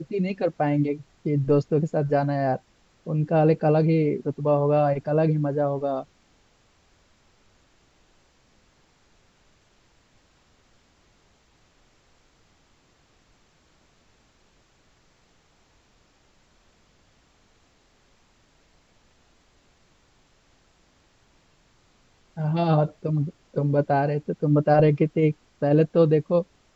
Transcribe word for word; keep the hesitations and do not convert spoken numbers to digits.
पूर्ति नहीं कर पाएंगे कि दोस्तों के साथ जाना है यार। उनका एक अलग ही रुतबा होगा, एक अलग ही मजा होगा। हाँ हाँ, तुम तुम बता रहे थे तुम बता रहे कि थे, पहले तो देखो